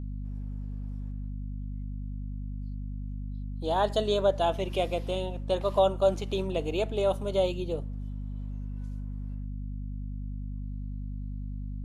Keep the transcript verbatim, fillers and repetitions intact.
यार चल ये बता फिर क्या कहते हैं, तेरे को कौन कौन सी टीम लग रही है प्लेऑफ में जाएगी जो?